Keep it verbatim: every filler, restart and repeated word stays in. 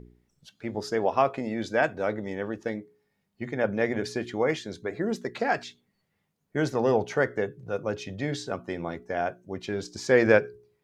So people say, well, how can you use that, Doug? I mean, everything, you can have negative situations, but here's the catch. Here's the little trick that, that lets you do something like that, which is to say that